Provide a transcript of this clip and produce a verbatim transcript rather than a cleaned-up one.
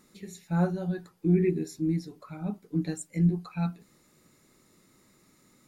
faserig-öliges Mesokarp und das Endokarp